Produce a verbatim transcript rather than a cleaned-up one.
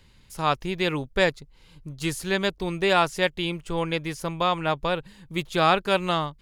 साथी दे रूपै च, जिसलै में तुं'दे आसेआ टीम छोड़ने दी संभावना पर बिचार करना आं।